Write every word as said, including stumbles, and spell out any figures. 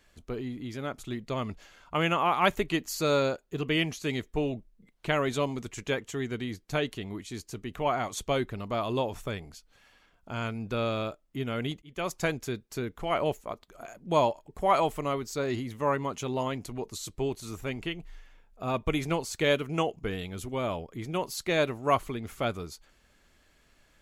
But he, he's an absolute diamond. I mean, I, I think it's uh, it'll be interesting if Paul carries on with the trajectory that he's taking, which is to be quite outspoken about a lot of things. And, uh, you know, and he, he does tend to, to quite often, well, quite often I would say he's very much aligned to what the supporters are thinking, uh, but he's not scared of not being as well. He's not scared of ruffling feathers.